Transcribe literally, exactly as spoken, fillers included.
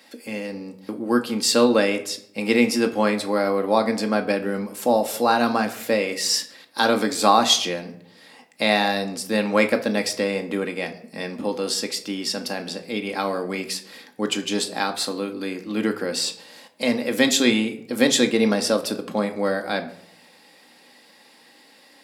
and working so late and getting to the point where I would walk into my bedroom, fall flat on my face out of exhaustion, and then wake up the next day and do it again and pull those sixty, sometimes eighty hour weeks, which are just absolutely ludicrous. And eventually, eventually getting myself to the point where I